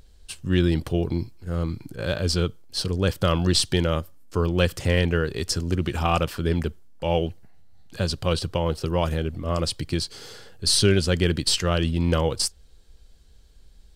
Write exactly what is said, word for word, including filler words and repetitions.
really important. Um, as a sort of left arm wrist spinner for a left-hander, it's a little bit harder for them to bowl as opposed to bowling to the right-handed Marnus, because as soon as they get a bit straighter, you know it's